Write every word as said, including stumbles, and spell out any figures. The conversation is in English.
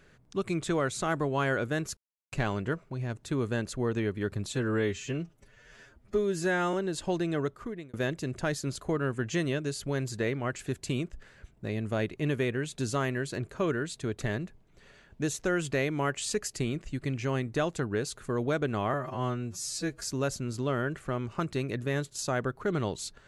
Looking to our CyberWire events calendar, we have two events worthy of your consideration. Booz Allen is holding a recruiting event in Tysons Corner, Virginia this Wednesday, March fifteenth. They invite innovators, designers, and coders to attend. This Thursday, March sixteenth, you can join Delta Risk for a webinar on six lessons learned from hunting advanced cyber criminals.